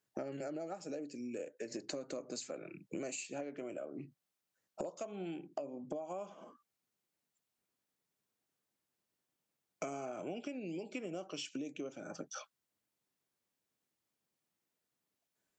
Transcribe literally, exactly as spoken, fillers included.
من احسن لعيبه التوب فعلا. ماشي حاجه جميله قوي. رقم أربعة آه ممكن ممكن نناقش بليك جريفن على فكرة.